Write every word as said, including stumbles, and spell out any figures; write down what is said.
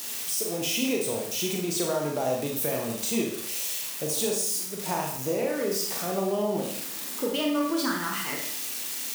so when she gets old, she can be surrounded by a big family too. It's just the path there is kind of lonely. 普遍都不想要孩子。